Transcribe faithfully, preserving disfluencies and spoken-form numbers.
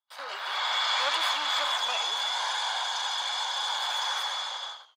We'll just use this move.